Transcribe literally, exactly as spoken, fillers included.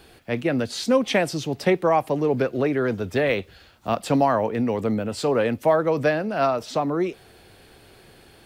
Again, the snow chances will taper off a little bit later in the day uh, tomorrow in northern Minnesota. In Fargo, then, uh, summary.